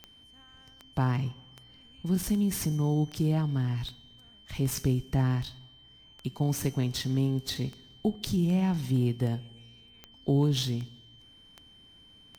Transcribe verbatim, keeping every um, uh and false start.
Pai, você me ensinou o que é amar, respeitar e, consequentemente, o que é a vida. Hoje,